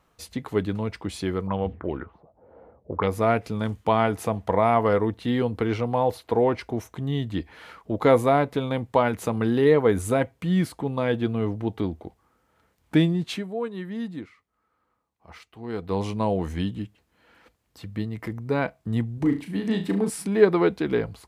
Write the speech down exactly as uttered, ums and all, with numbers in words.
Стик в одиночку Северного полюса. Указательным пальцем правой руки он прижимал строчку в книге, указательным пальцем левой записку, найденную в бутылку. «Ты ничего не видишь?» «А что я должна увидеть?» «Тебе никогда не быть великим исследователем»,